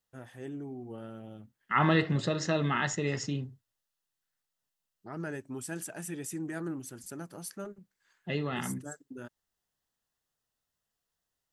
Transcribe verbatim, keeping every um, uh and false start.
آه، حلو. آه، عملت مسلسل مع آسر ياسين. عملت مسلسل؟ آسر ياسين بيعمل مسلسلات أصلا؟ ايوه يا عم. استنى.